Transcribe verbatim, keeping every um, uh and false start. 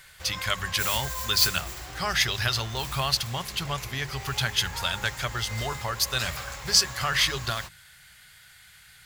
Coverage at all? Listen up. CarShield has a low-cost month-to-month vehicle protection plan that covers more parts than ever. Visit car shield dot com.